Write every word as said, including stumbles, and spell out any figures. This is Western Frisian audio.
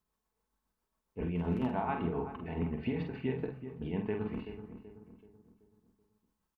Der wie noch gjin radio en yn de fierste fjirte gjin telefyzje.